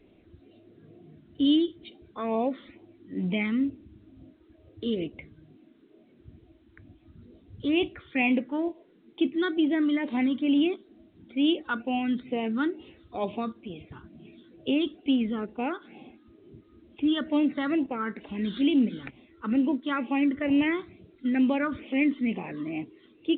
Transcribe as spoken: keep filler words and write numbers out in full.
Each of them ate. एक friend को कितना पिज्जा मिला खाने के लिए? Three upon seven of a pizza. एक पिज्जा का थ्री अपॉन सेवन पार्ट खाने के लिए मिला. अब इनको क्या फाइंड करना है? नंबर ऑफ फ्रेंड्स निकालने हैं कि